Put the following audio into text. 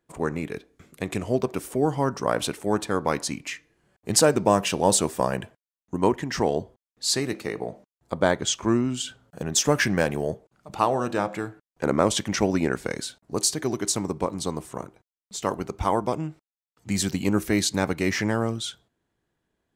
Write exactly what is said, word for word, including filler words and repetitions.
where needed, and can hold up to four hard drives at four terabytes each. Inside the box you'll also find remote control, SATA cable, a bag of screws, an instruction manual, a power adapter, and a mouse to control the interface. Let's take a look at some of the buttons on the front. Start with the power button. These are the interface navigation arrows.